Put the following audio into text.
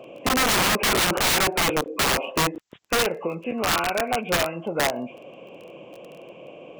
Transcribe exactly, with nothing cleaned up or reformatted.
finiamo per mancare i presupposti per continuare la joint venture.